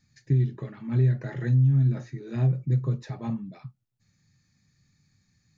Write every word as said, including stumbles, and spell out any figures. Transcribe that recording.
Asistir con Amalia Carreño en la ciudad de Cochabamba.